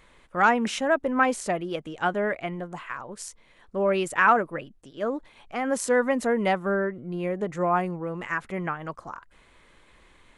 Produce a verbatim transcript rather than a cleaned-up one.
for I am shut up in my study at the other end of the house. Laurie is out a great deal, and the servants are never near the drawing-room after nine o'clock.